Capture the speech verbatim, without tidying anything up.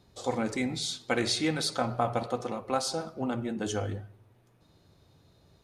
Els cornetins pareixien escampar per tota la plaça un ambient de joia.